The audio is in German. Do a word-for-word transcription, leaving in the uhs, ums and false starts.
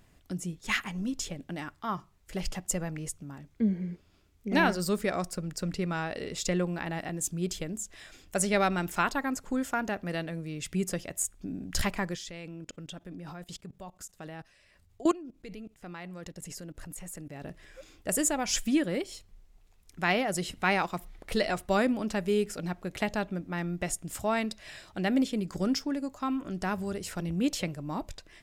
Und sie, ja, ein Mädchen. Und er, oh, vielleicht klappt es ja beim nächsten Mal. Mhm. Ja. Ja, also so viel auch zum, zum Thema Stellung einer, eines Mädchens. Was ich aber an meinem Vater ganz cool fand, der hat mir dann irgendwie Spielzeug als Trecker geschenkt und hat mit mir häufig geboxt, weil er unbedingt vermeiden wollte, dass ich so eine Prinzessin werde. Das ist aber schwierig, weil, also ich war ja auch auf, auf Bäumen unterwegs und habe geklettert mit meinem besten Freund. Und dann bin ich in die Grundschule gekommen und da wurde ich von den Mädchen gemobbt,